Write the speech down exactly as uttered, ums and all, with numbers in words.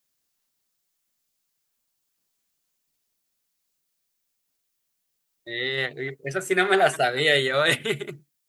Eh, oye, esa sí no me la sabía yo, eh.